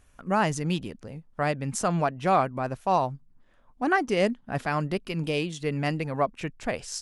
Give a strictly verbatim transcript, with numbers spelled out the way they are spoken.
rise immediately, for I had been somewhat jarred by the fall. When I did, I found Dick engaged in mending a ruptured trace,